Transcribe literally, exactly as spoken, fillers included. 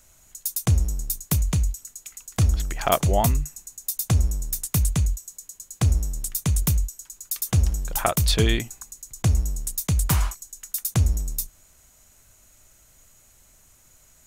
This will be hut one. Got hut two.